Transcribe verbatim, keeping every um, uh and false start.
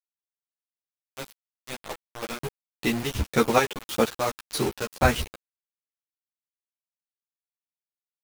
Wir auffordern, den Nichtverbreitungsvertrag zu unterzeichnen.